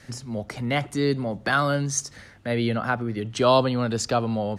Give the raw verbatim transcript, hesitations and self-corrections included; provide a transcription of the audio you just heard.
more connected, more balanced. Maybe you're not happy with your job and you want to discover more